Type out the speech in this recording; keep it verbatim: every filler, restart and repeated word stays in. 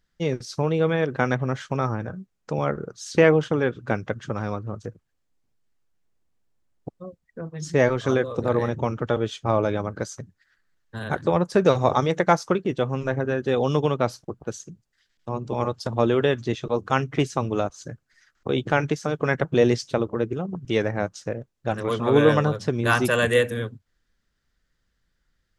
এ সোনু নিগমের গান এখন আর শোনা হয় না। তোমার শ্রেয়া ঘোষালের গান টান শোনা হয় মাঝে মাঝে। তো বেশ শ্রেয়া ভালো ঘোষালের তো ধরো মানে গায়ক। কণ্ঠটা বেশ ভালো লাগে আমার কাছে। আর হ্যাঁ। তোমার হচ্ছে যে হ- আমি একটা কাজ করি কি, যখন দেখা যায় যে অন্য কোনো কাজ করতেছি, তখন তোমার হচ্ছে হলিউডের যে সকল কান্ট্রি সং গুলো আছে, ওই কান্ট্রি সং এর কোনো একটা প্লে লিস্ট চালু করে দিলাম, দিয়ে দেখা যাচ্ছে মানে গানগুলো শোনা, ওইভাবে ওগুলোর মানে হচ্ছে গান মিউজিক। চালা দিয়ে তুমি